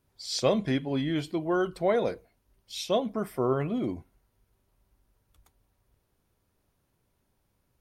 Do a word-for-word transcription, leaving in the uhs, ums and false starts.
Some people use the word toilet. Some prefer loo.